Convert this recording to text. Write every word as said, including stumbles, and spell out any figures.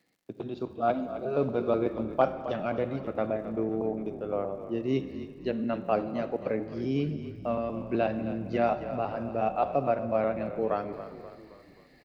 Itu disuplai ke berbagai tempat yang ada di Kota Bandung gitu loh. Jadi jam enam paginya aku pergi eh, belanja bahan ba apa barang-barang yang kurang